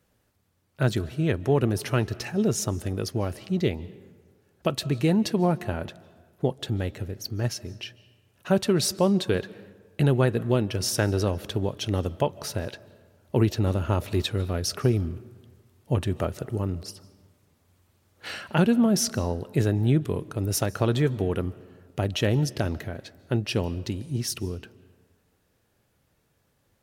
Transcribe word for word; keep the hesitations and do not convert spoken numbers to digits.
As you'll hear, boredom is trying to tell us something that's worth heeding, but to begin to work out what to make of its message, how to respond to it in a way that won't just send us off to watch another box set, or eat another half litre of ice cream, or do both at once. Out of My Skull is a new book on the psychology of boredom by James Dankert and John D. Eastwood.